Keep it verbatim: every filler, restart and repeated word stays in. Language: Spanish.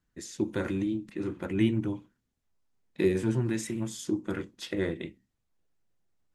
Es súper limpio, súper lindo. Eso es un destino súper chévere.